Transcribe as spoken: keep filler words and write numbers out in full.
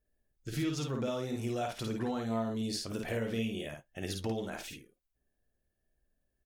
The fields of rebellion he left to the growing armies of the Peravania and his bull nephew.